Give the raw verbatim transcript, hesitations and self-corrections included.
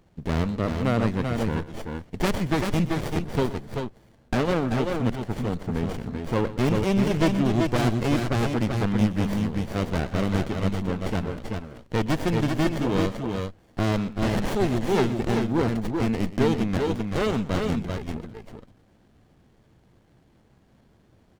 dumb, but I'm not exactly sure. It's actually very interesting. So, so I don't want to reveal too much personal information. So, an individual who bought a property from me because that, that'll make it much more generous. So, this individual um, actually lived and worked in a building that was owned by the individual.